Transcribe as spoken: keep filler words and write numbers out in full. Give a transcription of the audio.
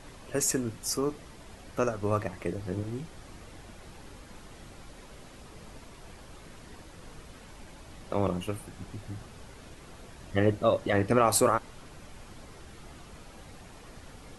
تحس ان الصوت طالع بوجع كده، فاهمني؟ تامر عاشور في- يعني اه يعني تامر عاشور ع-